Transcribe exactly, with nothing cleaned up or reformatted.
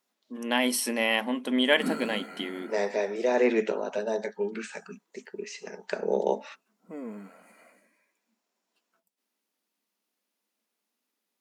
ないっすね。ほんと見られたくないっていう。なんか見られるとまたなんかこううるさく言ってくるし、なんかもう。うん。